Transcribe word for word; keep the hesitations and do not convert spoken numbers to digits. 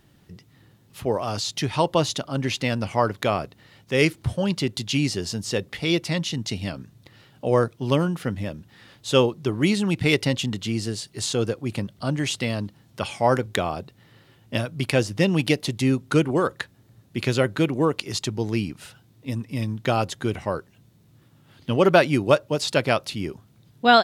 for us to help us to understand the heart of God. They've pointed to Jesus and said, pay attention to him or learn from him. So the reason we pay attention to Jesus is so that we can understand the heart of God, uh, because then we get to do good work, because our good work is to believe in, in God's good heart. Now, what about you? What what stuck out to you? Well,